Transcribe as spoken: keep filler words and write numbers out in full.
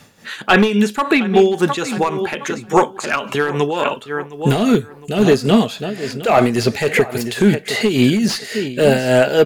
I mean, there's probably I mean, more than probably just one Patrick Brooks out there in the world. No, no, there's not. No, there's not. I mean, there's a Patrick with two T's, uh,